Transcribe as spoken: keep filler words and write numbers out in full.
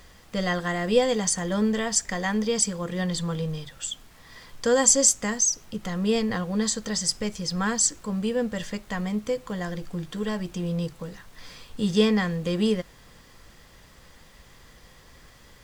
de la algarabía de las alondras, calandrias y gorriones molineros. Todas estas, y también algunas otras especies más, conviven perfectamente con la agricultura vitivinícola y llenan de vida